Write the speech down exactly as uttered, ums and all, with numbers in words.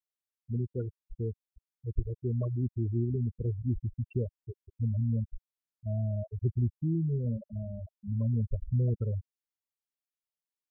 Мне кажется, что это такое могучее заявление про здесь и сейчас, то есть на момент а, заключения, а, на момент осмотра